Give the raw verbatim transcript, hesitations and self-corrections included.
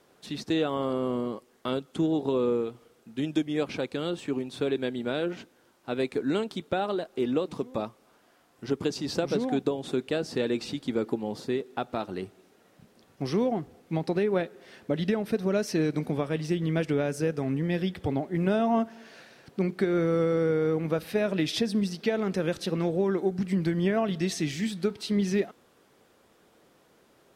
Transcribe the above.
Assister à un, un tour euh, d'une demi-heure chacun sur une seule et même image, avec l'un qui parle et l'autre pas. Je précise ça Bonjour. Parce que dans ce cas, c'est Alexis qui va commencer à parler. Bonjour, vous m'entendez? Ouais. Bah, l'idée en fait, voilà, c'est donc on va réaliser une image de A à Z en numérique pendant une heure. Donc euh, on va faire les chaises musicales, intervertir nos rôles au bout d'une demi-heure. L'idée c'est juste d'optimiser